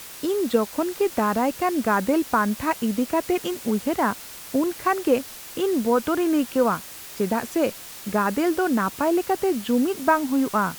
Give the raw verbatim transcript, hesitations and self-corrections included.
ᱤᱧ ᱡᱚᱠᱷᱚᱱ ᱜᱮ ᱫᱟᱨᱟᱭ ᱠᱟᱱ ᱜᱟᱫᱮᱞ ᱯᱟᱱᱛᱷᱟ ᱤᱫᱤ ᱠᱟᱛᱮᱫ ᱤᱧ ᱩᱭᱦᱟᱹᱨᱟ ᱩᱱᱠᱷᱟᱱ ᱜᱮ ᱤᱧ ᱵᱚᱛᱚᱨᱤᱧ ᱟᱹᱭᱠᱟᱹᱣᱟ ᱪᱮᱫᱟᱜ ᱥᱮ ᱜᱟᱫᱮᱞ ᱫᱚ ᱱᱟᱯᱟᱭ ᱞᱮᱠᱟᱛᱮ ᱡᱩᱢᱤᱫ ᱵᱟᱝ ᱦᱩᱭᱩᱜᱼᱟ ᱾